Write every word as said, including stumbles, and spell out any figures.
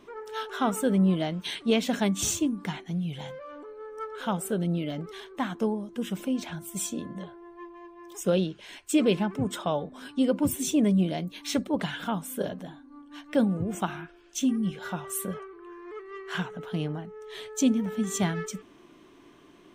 好色的女人也是很性感的女人。好色的女人大多都是非常自信的，所以基本上不丑，一个不自信的女人是不敢好色的，更无法精于好色。好的，朋友们，今天的分享就